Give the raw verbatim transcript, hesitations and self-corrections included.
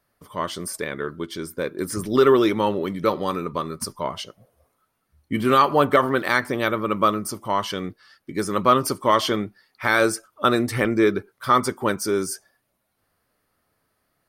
of caution standard, which is that it's literally a moment when you don't want an abundance of caution. You do not want government acting out of an abundance of caution, because an abundance of caution has unintended consequences